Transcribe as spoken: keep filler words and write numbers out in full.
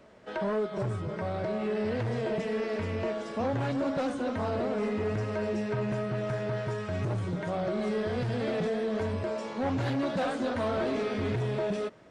हो दस मारिए हो मैनू दस मारिए दस मारिए हो मैनू दस मारिए।